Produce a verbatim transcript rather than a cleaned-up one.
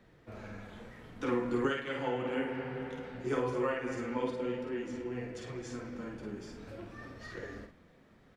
The, the record holder. He holds the records in the most thirty-threes. He went twenty-seven thirty-threes. It's crazy.